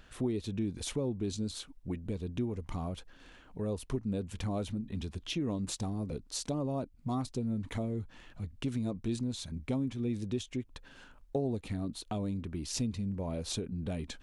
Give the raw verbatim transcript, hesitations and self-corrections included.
If we're to do the swell business, we'd better do it apart, or else put an advertisement into the Cheer-on Star that Starlight, Marston and Co are giving up business and going to leave the district, all accounts owing to be sent in by a certain date.